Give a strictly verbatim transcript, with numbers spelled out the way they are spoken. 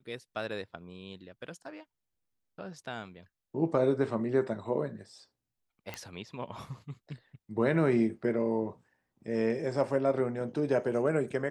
que es padre de familia, pero está bien, todos estaban bien. Uh, padres de familia tan jóvenes. Eso mismo. Bueno, y pero eh, esa fue la reunión tuya. Pero bueno, ¿y qué me